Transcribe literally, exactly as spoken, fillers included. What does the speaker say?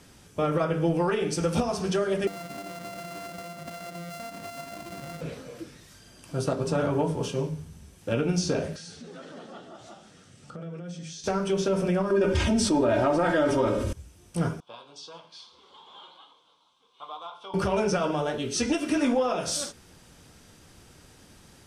by Rabid Wolverine. So the vast majority, I think... Where's that potato waffle, Sean? Better than sex. Can't anyone else? You stabbed yourself in the eye with a pencil there. How's that going for you? Ah. Better than sex. How about that Phil Collins album I lent you? Significantly worse.